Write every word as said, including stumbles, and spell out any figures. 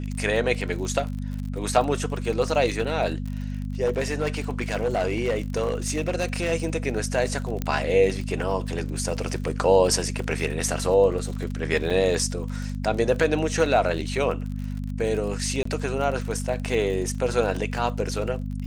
créeme que me gusta, me gusta mucho porque es lo tradicional. Y hay veces no hay que complicarnos la vida y todo. Sí es verdad que hay gente que no está hecha como para eso y que no, que les gusta otro tipo de cosas y que prefieren estar solos o que prefieren esto. También depende mucho de la religión, pero siento que es una respuesta que es personal de cada persona